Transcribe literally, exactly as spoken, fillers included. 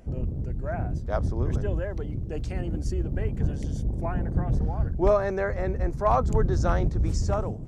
the, the grass. Absolutely. They're still there, but you, they can't even see the bait because it's just flying across the water. Well, and they're and, and frogs were designed to be subtle.